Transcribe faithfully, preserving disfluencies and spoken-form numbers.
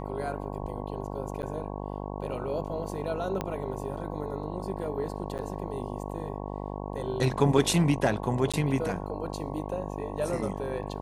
colgar porque tengo aquí unas cosas que hacer. Pero luego podemos seguir hablando para que me sigas recomendando música. Voy a escuchar ese que me dijiste. Del, el Combo Chimbita, el Combo Chimbita. El Combo Chimbita, sí, ya lo sí. noté de hecho.